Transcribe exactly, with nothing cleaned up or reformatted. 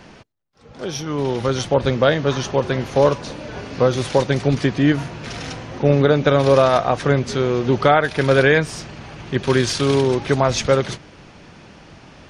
Vejo, vejo o Sporting bem, vejo o Sporting forte, vejo o Sporting competitivo, com um grande treinador à, à frente do C A R, que é madeirense, e por isso o que eu mais espero é que